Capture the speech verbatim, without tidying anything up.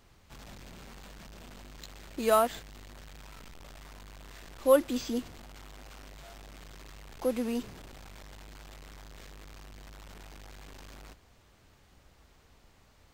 यार hold PC कुछ भी